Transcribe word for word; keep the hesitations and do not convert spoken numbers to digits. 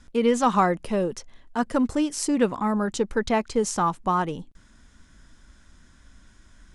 It is a hard coat, a complete suit of armor to protect his soft body.